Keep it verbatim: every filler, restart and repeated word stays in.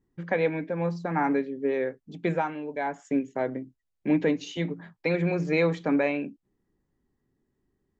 Eu ficaria muito emocionada de ver, de pisar num lugar assim, sabe? Muito antigo. Tem os museus também.